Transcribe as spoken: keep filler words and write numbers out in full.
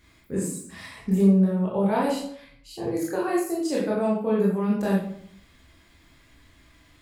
din oraș și am zis că hai să încerc, aveam un col de voluntari.